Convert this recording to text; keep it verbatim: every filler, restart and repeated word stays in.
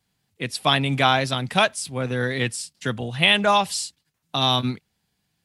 It's finding guys on cuts, whether it's dribble handoffs. Um,